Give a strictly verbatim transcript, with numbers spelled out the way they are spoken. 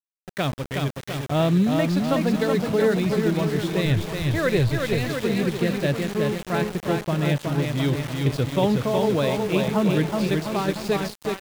complicated. Um, makes it something very clear and easy to understand. Here it is, a chance for you to get that, that practical financial review. It's a phone call away, eight hundred, six five six,